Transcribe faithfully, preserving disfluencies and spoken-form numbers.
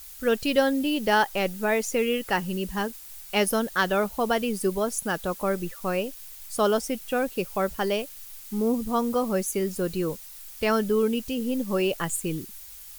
প্ৰতিদ্বন্দ্বী দ্য এডভাৰ্চেৰীৰ কাহিনীভাগ এজন আদৰ্শবাদী যুৱ স্নাতকৰ বিষয়ে চলচ্চিত্ৰৰ শেষৰ ফালে মোহভংগ হৈছিল যদিও তেওঁ দুৰ্নীতিহীন হৈয়েই আছিল।